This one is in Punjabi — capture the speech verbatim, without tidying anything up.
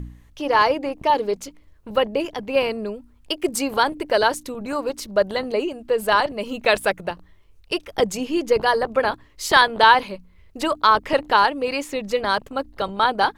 ਕਿਰਾਏ ਦੇ ਘਰ ਵਿੱਚ ਵੱਡੇ ਅਧਿਐਨ ਨੂੰ ਇੱਕ ਜੀਵੰਤ ਕਲਾ ਸਟੂਡੀਓ ਵਿੱਚ ਬਦਲਣ ਲਈ ਇੰਤਜ਼ਾਰ ਨਹੀਂ ਕਰ ਸਕਦਾ। ਇੱਕ ਅਜਿਹੀ ਜਗ੍ਹਾ ਲੱਭਣਾ ਸ਼ਾਨਦਾਰ ਹੈ ਜੋ ਆਖ਼ਰਕਾਰ ਮੇਰੇ ਸਿਰਜਣਾਤਮਕ ਕੰਮਾਂ ਦਾ